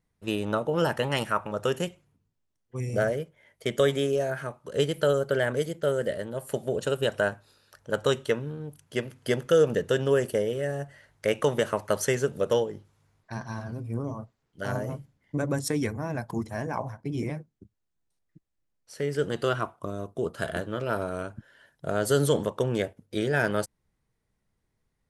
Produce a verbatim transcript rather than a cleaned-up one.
vì nó cũng là cái ngành học mà tôi thích. Ui, Đấy, thì tôi đi à, học editor, tôi làm editor để nó phục vụ cho cái việc là là tôi kiếm kiếm kiếm cơm để tôi nuôi cái à, cái công việc học tập xây dựng của tôi. à à tôi hiểu rồi. À, Đấy, bên bên xây dựng á, là cụ thể là ông học cái gì á? xây dựng thì tôi học ờ, cụ thể nó là ờ, dân dụng và công nghiệp, ý là nó